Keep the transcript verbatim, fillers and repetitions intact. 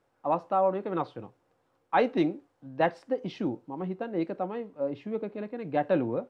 අවස්ථාව එක වෙනස් වෙනවා. I think that's the issue. මම හිතන්නේ ඒක තමයි issue එක කියලා කියන්නේ ගැටලුව.